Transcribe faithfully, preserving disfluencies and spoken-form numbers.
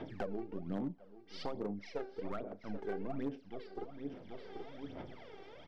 damunt d'un nom, sobre un xat privat entre només dos programes, dos programes.